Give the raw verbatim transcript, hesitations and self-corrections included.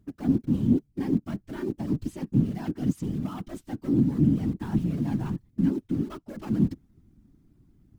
Company ನನ್ನ ಪತ್ರ ತಲುಪಿಸಕ್ ನಿರಾಕರಿಸಿ ವಾಪಸ್ ತಗೊಂಡ್ಕೊಡಿ ಅಂತ ಹೇಳಿದಾಗ ನಂಗೆ ತುಂಬಾ ಕೋಪ ಬಂತು.